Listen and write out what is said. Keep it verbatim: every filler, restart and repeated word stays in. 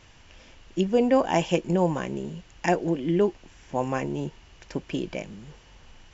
even though I had no money I would look for money to pay them